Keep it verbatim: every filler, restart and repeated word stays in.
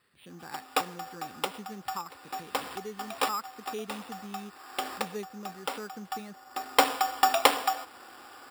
that in the dream. This is intoxicating. It is intoxicating to be the victim of your circumstance.